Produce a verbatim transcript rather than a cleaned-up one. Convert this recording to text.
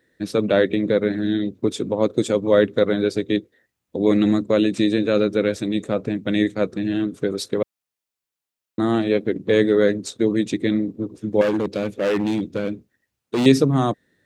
सब डाइटिंग कर रहे हैं, कुछ बहुत कुछ अवॉइड कर रहे हैं, जैसे कि वो नमक वाली चीज़ें ज़्यादातर ऐसे नहीं खाते हैं, पनीर खाते हैं, फिर उसके बाद ना, या फिर एग वेग्स जो भी चिकन बॉइल्ड होता है, फ्राइड नहीं होता है, तो ये सब हाँ